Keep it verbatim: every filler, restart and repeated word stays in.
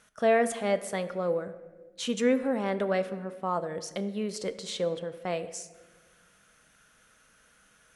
Clara's head sank lower. She drew her hand away from her father's and used it to shield her face.